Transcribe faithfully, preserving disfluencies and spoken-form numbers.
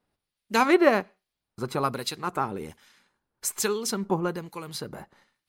Davide, začala brečet Natálie. Střelil jsem pohledem kolem sebe.